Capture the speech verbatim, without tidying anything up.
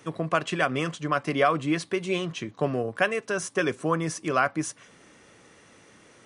no compartilhamento de material de expediente, como canetas, telefones e lápis,